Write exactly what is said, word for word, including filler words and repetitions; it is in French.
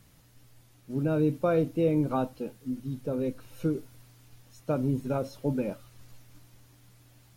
Vous n'avez pas été ingrate, dit avec feu Stanislas Robert.